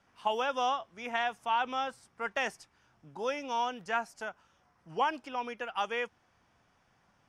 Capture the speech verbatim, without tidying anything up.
However, we have farmers' protest going on just one kilometer away.